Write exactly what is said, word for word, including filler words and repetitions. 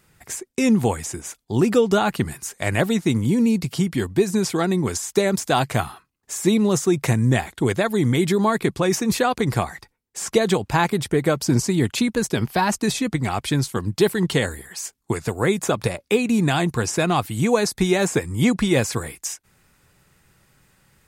invoices, legal documents, and everything you need to keep your business running with Stamps dot com. Seamlessly connect with every major marketplace and shopping cart. Schedule package pickups and see your cheapest and fastest shipping options from different carriers, with rates up to eighty-nine percent off U S P S and U P S rates.